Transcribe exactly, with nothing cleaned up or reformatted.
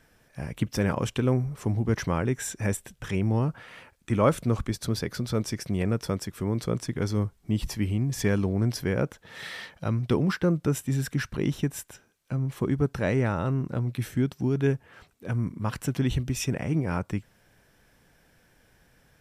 äh, gibt es eine Ausstellung vom Hubert Schmalix, heißt Tremor. Die läuft noch bis zum sechsundzwanzigsten Jänner zweitausendfünfundzwanzig, also nichts wie hin, sehr lohnenswert. Ähm, der Umstand, dass dieses Gespräch jetzt ähm, vor über drei Jahren ähm, geführt wurde, ähm, macht es natürlich ein bisschen eigenartig.